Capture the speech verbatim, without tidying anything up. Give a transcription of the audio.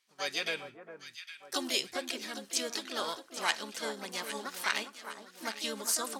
và gia đình. Công điện Buckingham chưa tiết lộ loại ung thư mà nhà vua mắc phải, mặc dù một số